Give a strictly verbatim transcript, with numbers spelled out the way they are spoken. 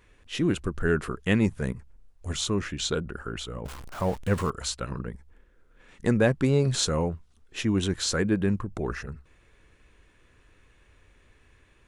She was prepared for anything, or so she said to herself, however astounding. And that being so, she was excited in proportion.